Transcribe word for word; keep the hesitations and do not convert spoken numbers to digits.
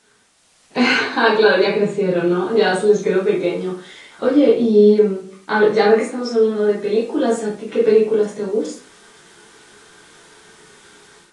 Ah, claro, ya crecieron, ¿no? Ya se les quedó pequeño. Oye, y a ver, ya que estamos hablando de películas, ¿a ti qué películas te gustan?